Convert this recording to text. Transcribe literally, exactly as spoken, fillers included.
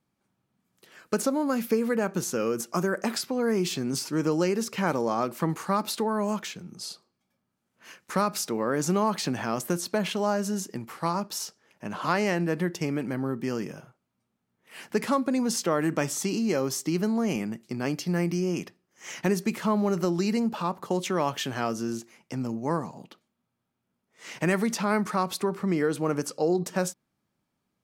But some of my favorite episodes are their explorations through the latest catalog from Prop Store Auctions. Prop Store is an auction house that specializes in props and high-end entertainment memorabilia. The company was started by C E O Stephen Lane in nineteen ninety-eight and has become one of the leading pop culture auction houses in the world. And every time Prop Store premieres one of its old test